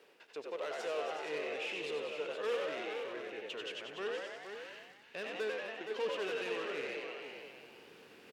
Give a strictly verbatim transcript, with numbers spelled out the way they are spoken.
to put ourselves in the shoes of the early Corinthian church members and the, the culture that they were in.